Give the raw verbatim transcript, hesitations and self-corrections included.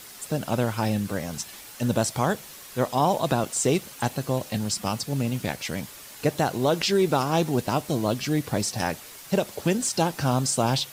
than other high-end brands. And the best part? They're all about safe, ethical, and responsible manufacturing. Get that luxury vibe without the luxury price tag. Hit up quince.com slash